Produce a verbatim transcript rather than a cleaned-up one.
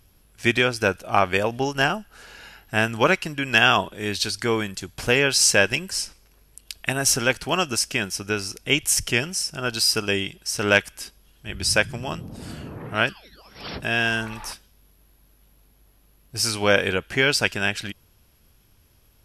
videos that are available now. And what I can do now is just go into player settings and I select one of the skins. So there's eight skins and I just select, select maybe second one, right? And this is where it appears. I can actually